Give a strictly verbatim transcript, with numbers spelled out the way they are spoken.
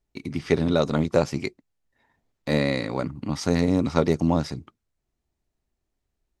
y difieren en la otra mitad, así que, eh, bueno, no sé, no sabría cómo decirlo.